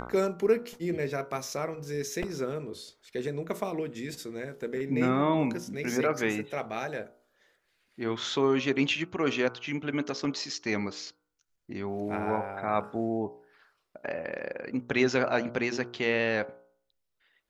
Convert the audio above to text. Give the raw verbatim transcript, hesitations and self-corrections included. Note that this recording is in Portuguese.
ficando por aqui, né? Já passaram dezesseis anos. Acho que a gente nunca falou disso, né? Também nem, Não, nunca, nem sei primeira se você vez. trabalha. Eu sou gerente de projeto de implementação de sistemas. Eu Ah, acabo. é, empresa, a empresa quer,